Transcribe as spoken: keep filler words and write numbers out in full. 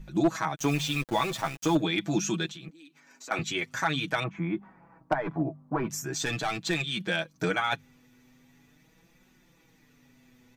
卢卡中心广场周围部署的警力上街抗议当局逮捕为此伸张正义的德拉